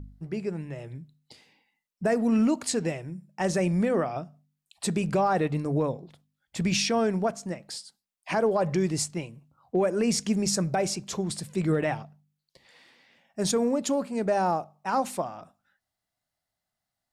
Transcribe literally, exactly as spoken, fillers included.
bigger than them, they will look to them as a mirror to be guided in the world, to be shown what's next. How do I do this thing? Or at least give me some basic tools to figure it out. And so when we're talking about alpha,